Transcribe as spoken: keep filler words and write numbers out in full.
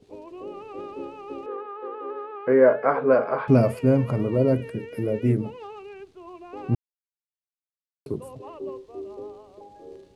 هي احلى احلى افلام، خلي بالك القديمه.